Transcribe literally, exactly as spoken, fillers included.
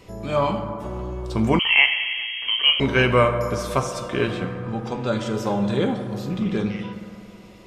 Ja. Zum Wundengräber ist fast zur Kirche. Wo kommt eigentlich der Sound her? Was sind die denn?